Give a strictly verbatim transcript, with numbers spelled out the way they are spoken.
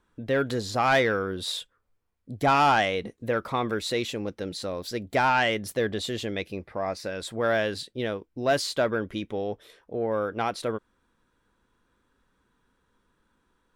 their desires guide their conversation with themselves. It guides their decision-making process. Whereas, you know, less stubborn people or not stubborn